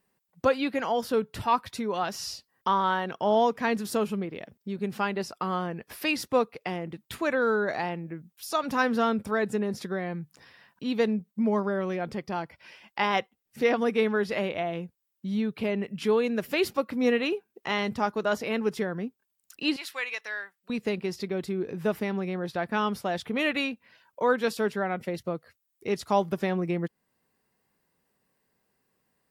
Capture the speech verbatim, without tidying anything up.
But you can also talk to us on all kinds of social media. You can find us on Facebook and Twitter and sometimes on Threads and Instagram, even more rarely on TikTok, at Family Gamers A A. You can join the Facebook community and talk with us and with Jeremy. Easiest way to get there, we think, is to go to thefamilygamers.com slash community or just search around on Facebook. It's called The Family Gamers.